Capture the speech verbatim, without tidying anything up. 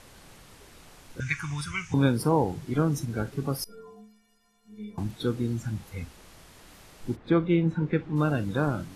근데 그 모습을 보면서 이런 생각 해봤어요. 영적인 상태, 육적인 상태뿐만 아니라